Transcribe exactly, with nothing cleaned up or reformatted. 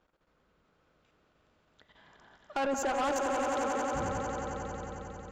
Арзамас